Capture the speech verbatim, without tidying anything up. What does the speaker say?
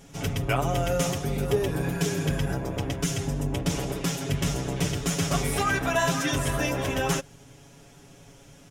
I'll be there. I'm sorry, but I'm just thinking of